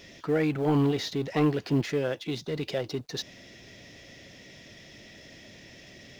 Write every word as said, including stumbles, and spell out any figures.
Grade one listed Anglican church is dedicated to